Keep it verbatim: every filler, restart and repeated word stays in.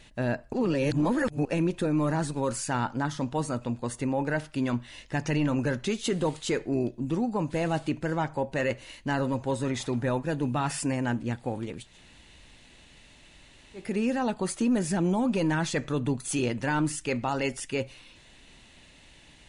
U jednom emitujemo razgovor sa našom poznatom kostimografkinjom Katarinom Grčić, dok će u drugom pevati prvak opere Narodnog pozorišta u Beogradu, bas Nenad Jakovljević. Je kreirala kostime za mnoge naše produkcije, dramske, baletske.